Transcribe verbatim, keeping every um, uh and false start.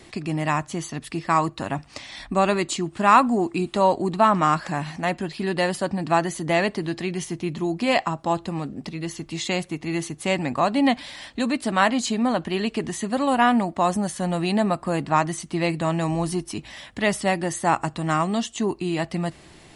generacije srpskih autora. Boraveći u Pragu i to u dva maha, najprije od hiljadu devetsto dvadeset devete do trideset druge, a potom od trideset šeste i trideset sedme godine, Ljubica Marić je imala prilike da se vrlo rano upozna sa novinama koje je dvadeseti vek doneo muzici, pre svega sa atonalnošću i atematičnošću